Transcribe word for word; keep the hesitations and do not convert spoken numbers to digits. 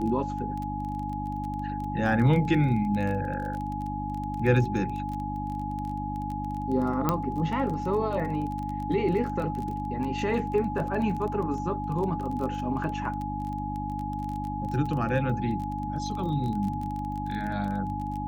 الوصف ده. يعني ممكن آه، جاريث بيل. يا راجل مش عارف، بس هو يعني ليه ليه اخترت بيل؟ يعني شايف امتى في انهي فتره بالظبط هو ما تقدرش او ما خدش حقه؟ فترته مع ريال مدريد بحسه كان آه،